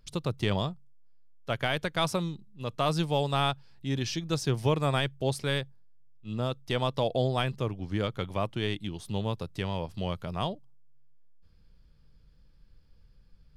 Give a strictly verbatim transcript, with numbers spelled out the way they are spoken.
общата тема. Така и така съм на тази вълна и реших да се върна най-после на темата онлайн търговия, каквато е и основната тема в моя канал.